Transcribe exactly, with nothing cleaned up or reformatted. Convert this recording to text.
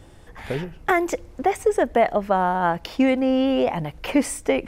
Pleasure. And this is a bit of a Q and A, an acoustic